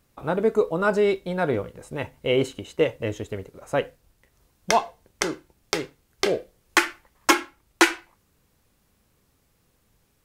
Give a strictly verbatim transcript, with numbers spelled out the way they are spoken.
なるべく同じになるようにですね、意識して練習してみてください。ワン、ツー、スリー、フォー。